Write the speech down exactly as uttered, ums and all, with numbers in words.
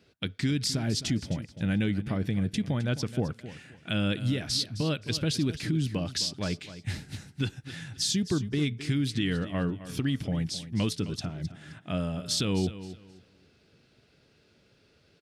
A good size two point. And I know you're probably thinking a two point, that's a fork. Uh, yes, but especially with Coues bucks, like the super big Coues deer are three points most of the time. Uh, so